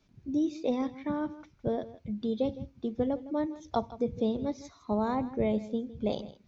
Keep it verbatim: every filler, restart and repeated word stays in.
These aircraft were direct developments of the famous Howard racing plane.